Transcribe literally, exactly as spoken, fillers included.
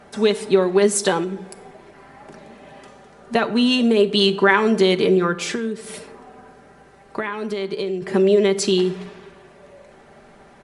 with your wisdom, that we may be grounded in your truth, grounded in community,